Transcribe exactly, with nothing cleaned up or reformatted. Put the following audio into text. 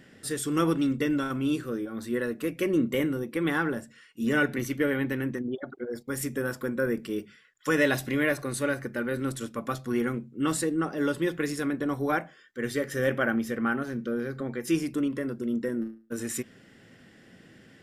Entonces, su nuevo Nintendo a mi hijo, digamos, y yo era de, ¿qué, qué Nintendo? ¿De qué me hablas? Y yo al principio obviamente no entendía, pero después sí te das cuenta de que fue de las primeras consolas que tal vez nuestros papás pudieron, no sé, no, los míos precisamente no jugar, pero sí acceder para mis hermanos, entonces es como que sí, sí, tu Nintendo, tu Nintendo. Entonces sí,